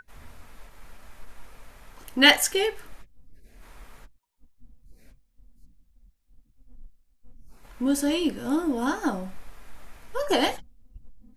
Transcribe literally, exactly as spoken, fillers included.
Netscape? Mosaic. Oh, wow. Okay.